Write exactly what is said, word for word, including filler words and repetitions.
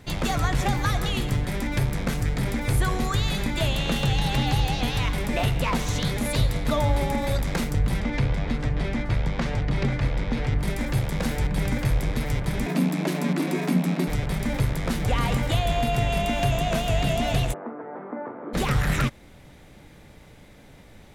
Демонстрование суете, летящих секунд. Я есть, я хочу.